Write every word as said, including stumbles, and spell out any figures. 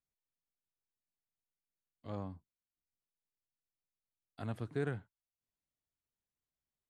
اه، انا فاكرها.